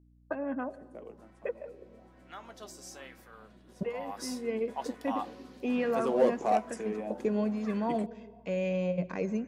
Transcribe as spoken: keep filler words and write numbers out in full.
Uh-huh. That would have been fun. Not much else to say for this boss. Also top. E logo já saca assim, Pokémon Digimon, é, Aizen